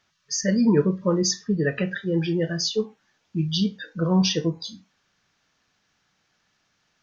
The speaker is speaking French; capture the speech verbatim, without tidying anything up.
Sa ligne reprend l'esprit de la quatrième génération du Jeep Grand Cherokee.